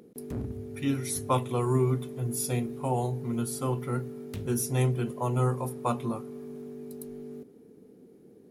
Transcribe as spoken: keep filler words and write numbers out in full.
Pierce Butler Route in Saint Paul, Minnesota is named in honor of Butler.